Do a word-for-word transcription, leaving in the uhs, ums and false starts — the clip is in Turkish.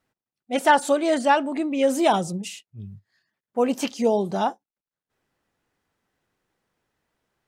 Mesela Soli Özel bugün bir yazı yazmış. Hmm. Politik yolda.